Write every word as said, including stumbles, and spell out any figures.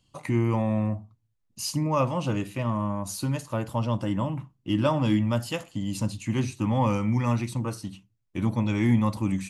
que en six mois avant, j'avais fait un semestre à l'étranger en Thaïlande. Et là, on a eu une matière qui s'intitulait justement euh, moule à injection plastique. Et donc, on avait eu une introduction